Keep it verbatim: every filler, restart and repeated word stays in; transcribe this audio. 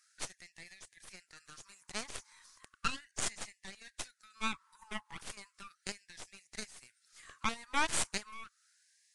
setenta y dos por ciento en dos mil tres al sesenta y ocho coma uno por ciento en dos mil trece. Además, hemos